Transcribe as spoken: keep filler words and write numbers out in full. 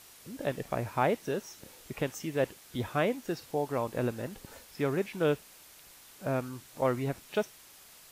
And if I hide this, you can see that behind this foreground element, the original, um, or we have just